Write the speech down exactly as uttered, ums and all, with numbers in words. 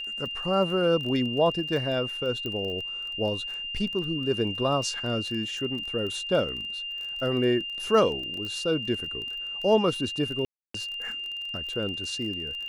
the proverb we wanted to have, first of all, was people who live in glass houses shouldn't throw stones. Only throw was so difficult, almost as difficult as... I turned to Celia.